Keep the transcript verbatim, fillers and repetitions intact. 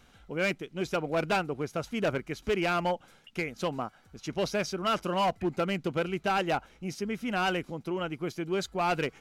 Ovviamente noi stiamo guardando questa sfida perché speriamo che insomma ci possa essere un altro no, appuntamento per l'Italia in semifinale contro una di queste due squadre